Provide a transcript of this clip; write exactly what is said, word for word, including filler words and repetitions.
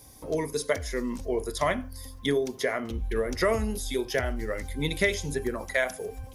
all of the spectrum all of the time. You'll jam your own drones, you'll jam your own communications if you're not careful.